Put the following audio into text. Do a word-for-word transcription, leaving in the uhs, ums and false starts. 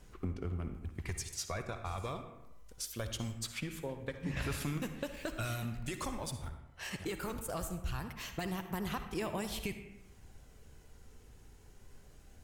Und irgendwann entwickelt sich das weiter, aber das ist vielleicht schon zu viel vorweggegriffen. ähm, wir kommen aus dem Punk. Ihr kommt aus dem Punk. Wann, wann habt ihr euch ge-